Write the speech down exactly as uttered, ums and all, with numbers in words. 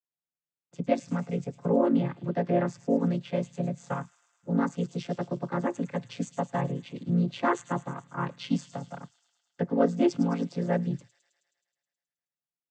Теперь смотрите, кроме вот этой раскованной части лица, у нас есть еще такой показатель, как чистота речи. И не частота, а чистота. Так вот здесь можете забить.